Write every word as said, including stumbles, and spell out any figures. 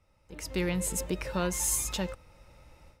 Experiences because Czech